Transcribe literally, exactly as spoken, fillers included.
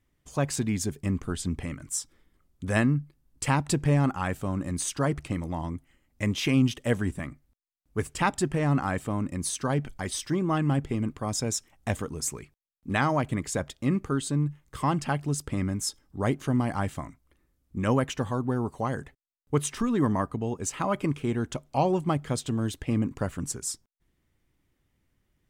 complexities of in-person payments. Then, Tap to Pay on iPhone and Stripe came along and changed everything. With Tap to Pay on iPhone and Stripe, I streamlined my payment process effortlessly. Now I can accept in-person, contactless payments right from my iPhone. No extra hardware required. What's truly remarkable is how I can cater to all of my customers' payment preferences.